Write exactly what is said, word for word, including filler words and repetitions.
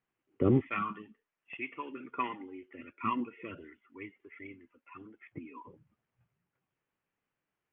Dumbfounded, she told him calmly that a pound of feathers weighs the same as a pound of steel.